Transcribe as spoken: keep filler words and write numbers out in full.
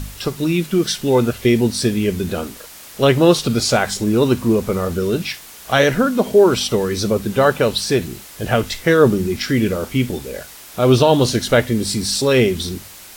took leave to explore the fabled city of the Dunder. Like most of the Saxhleel that grew up in our village, I had heard the horror stories about the Dark Elf city and how terribly they treated our people there. I was almost expecting to see slaves and